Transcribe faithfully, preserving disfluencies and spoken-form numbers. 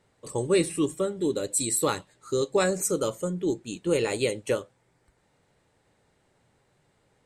同位素分度的计算和观测的分度比对来验证。